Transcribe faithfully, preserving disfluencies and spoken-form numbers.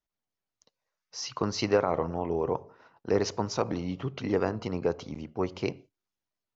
Si considerarono loro le responsabili di tutti gli eventi negativi poiché